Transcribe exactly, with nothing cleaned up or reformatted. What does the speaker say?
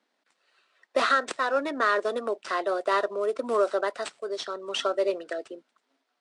به همسران مردان مبتلا در مورد مراقبت از خودشان مشاوره می‌دادیم.